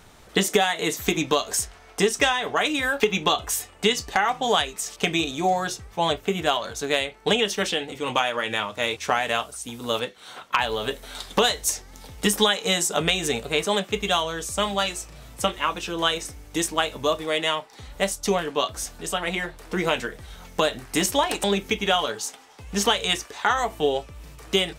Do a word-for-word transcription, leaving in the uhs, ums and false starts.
This guy is fifty bucks. This guy right here, fifty bucks. This powerful lights can be yours for only fifty dollars, okay? Link in the description if you want to buy it right now, okay? Try it out, see if you love it. I love it. But this light is amazing, okay? It's only fifty dollars. Some lights, some aperture lights, this light above me right now, that's two hundred bucks. This light right here, three hundred. But this light, only fifty dollars. This light is powerful than